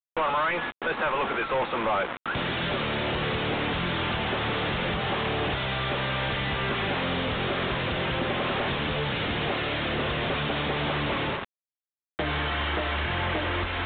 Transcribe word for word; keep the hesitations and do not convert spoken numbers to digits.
Come on, Marines, let's have a look at this awesome boat.